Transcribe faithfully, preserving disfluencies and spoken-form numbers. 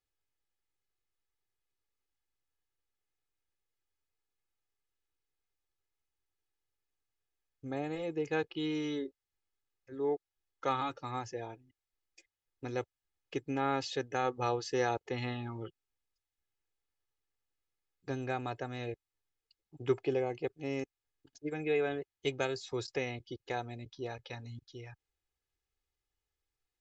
मैंने देखा कि लोग कहाँ कहाँ से आ रहे हैं, मतलब कितना श्रद्धा भाव से आते हैं और गंगा माता में डुबकी लगा के अपने जीवन के बारे में एक बार सोचते हैं कि क्या मैंने किया क्या नहीं किया।